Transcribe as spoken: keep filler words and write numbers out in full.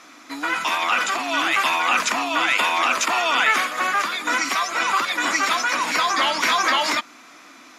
A toy! A toy! A toy!